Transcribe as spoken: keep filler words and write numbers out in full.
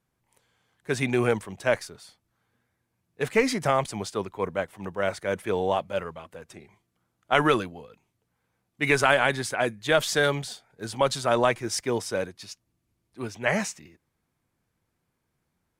because he knew him from Texas. If Casey Thompson was still the quarterback from Nebraska, I'd feel a lot better about that team. I really would. Because I, I just, I, Jeff Sims, as much as I like his skill set, it just it was nasty.